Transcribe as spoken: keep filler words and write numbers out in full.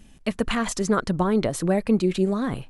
If the past is not to bind us, where can duty lie?